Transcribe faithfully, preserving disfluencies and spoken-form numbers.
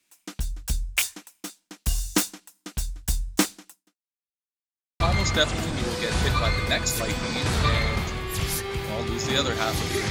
Almost definitely you will get hit by the next lightning and I'll lose the other half of you.